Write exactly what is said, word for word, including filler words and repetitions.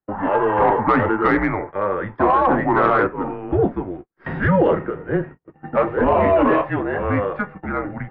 だいいっかいめのああ一応説明したやつそもそも塩あるからね。あ、そうですよね。めっちゃ好きなの。